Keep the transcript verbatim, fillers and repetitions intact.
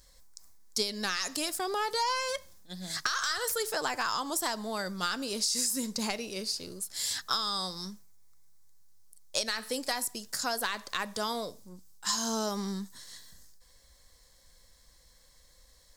did not get from my dad. Mm-hmm. I honestly feel like I almost have more mommy issues than daddy issues. Um, and I think that's because I, I don't... Um,